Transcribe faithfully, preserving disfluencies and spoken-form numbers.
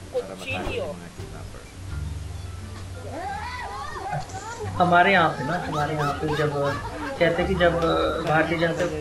हमारे यहाँ पे ना हमारे यहाँ पे जब कहते कि जब भारतीय जनता